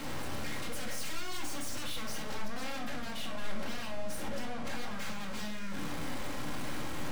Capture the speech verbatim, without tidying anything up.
It's extremely suspicious that there's no information about gangs that didn't come from